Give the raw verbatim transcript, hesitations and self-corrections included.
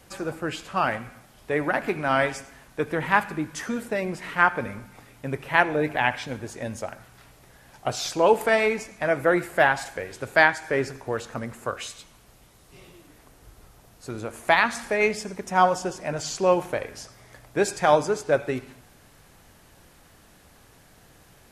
for the first time, they recognized that there have to be two things happening in the catalytic action of this enzyme. A slow phase and a very fast phase. The fast phase, of course, coming first. So there's a fast phase to the catalysis and a slow phase. This tells us that the